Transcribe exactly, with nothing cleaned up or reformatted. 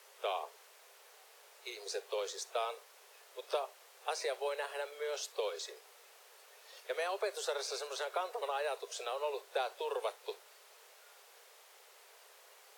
ihmiset toisistaan, mutta asia voi nähdä myös toisin. Ja meidän opetusarjessa semmoisena kantavana ajatuksena on ollut tämä turvattu